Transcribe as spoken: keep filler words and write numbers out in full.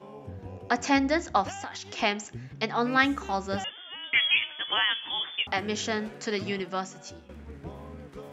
Attendance of such camps and online courses admission to the university.